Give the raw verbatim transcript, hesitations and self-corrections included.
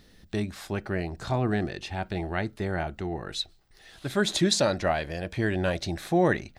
big flickering color image happening right there outdoors. The first Tucson drive-in appeared in nineteen forty,